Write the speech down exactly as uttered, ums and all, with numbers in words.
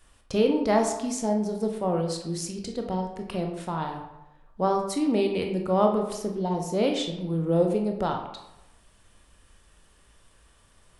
Ten dusky sons of the forest were seated about the campfire, while two men in the garb of civilization were roving about.